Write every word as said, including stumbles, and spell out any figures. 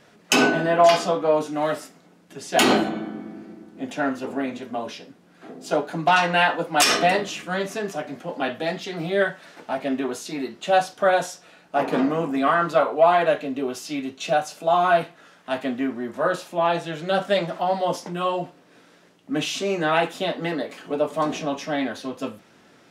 and it also goes north to south in terms of range of motion. So combine that with my bench, for instance. I can put my bench in here. I can do a seated chest press. I can move the arms out wide. I can do a seated chest fly. I can do reverse flies. There's nothing, almost no machine that I can't mimic with a functional trainer. So it's a